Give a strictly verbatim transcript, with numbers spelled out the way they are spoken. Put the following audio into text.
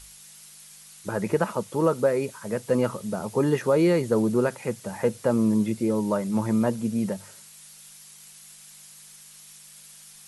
بعد كده حطوا لك بقى ايه حاجات تانية، خ- بقى كل شوية يزودوا لك حتة حتة من جي تي اي اونلاين، مهمات جديدة.